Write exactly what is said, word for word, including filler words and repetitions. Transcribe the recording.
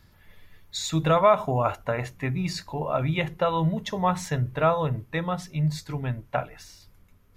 Su trabajo hasta este disco había estado mucho más centrado en temas instrumentales.